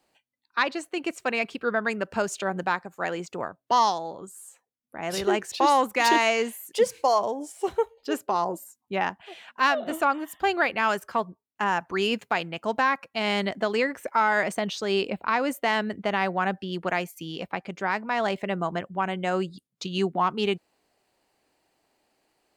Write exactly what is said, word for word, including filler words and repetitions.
I just think it's funny. I keep remembering the poster on the back of Riley's door. Balls. Riley just, likes balls, guys. Just, just balls. Just balls. Yeah. Um, the song that's playing right now is called uh, Breathe by Nickelback. And the lyrics are essentially, if I was them, then I want to be what I see. If I could drag my life in a moment, want to know, do you want me to